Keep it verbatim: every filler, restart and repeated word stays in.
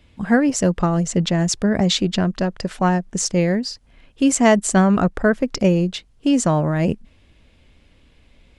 "Hurry so, Polly," said Jasper, as she jumped up to fly up the stairs. "He's had some a perfect age. He's all right."